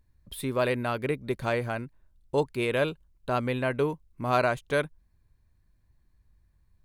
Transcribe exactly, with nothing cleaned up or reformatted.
ਵਾਪਸੀ ਵਾਲੇ ਨਾਗਰਿਕ ਦਿਖਾਏ ਹਨ, ਉਹ ਕੇਰਲ, ਤਾਮਿਲਨਾਡੂ, ਮਹਾਰਾਸ਼ਟਰ